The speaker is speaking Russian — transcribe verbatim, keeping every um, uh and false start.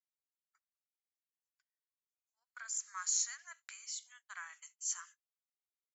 образ машина песню нравится